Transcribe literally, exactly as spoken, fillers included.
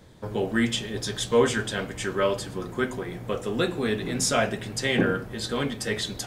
will reach its exposure temperature relatively quickly, but the liquid inside the container is going to take some